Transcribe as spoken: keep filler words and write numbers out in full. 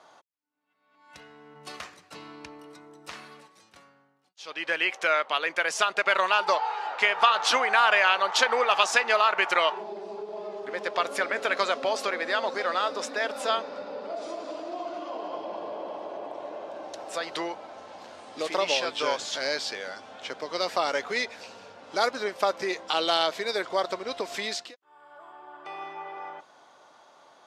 Di De Ligt, palla interessante per Ronaldo che va giù in area, non c'è nulla, fa segno l'arbitro, rimette parzialmente le cose a posto. Rivediamo qui Ronaldo, sterza, Zaidu lo travolge, eh sì, eh. c'è poco da fare qui. L'arbitro infatti alla fine del quarto minuto fischia.